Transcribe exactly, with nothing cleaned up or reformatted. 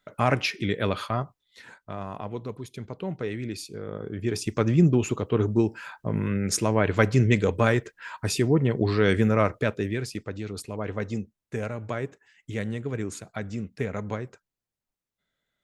Arch или эл эй эйч. А а вот, допустим, потом появились, э, версии под Windows, у которых был, м, словарь в один мегабайт, а сегодня уже WinRAR пятой версии поддерживает словарь в один терабайт. Я не оговорился, один терабайт.